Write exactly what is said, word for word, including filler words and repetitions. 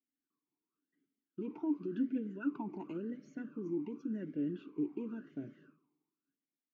L'épreuve de double voit quant à elle s'imposer Bettina Bunge et Eva Pfaff.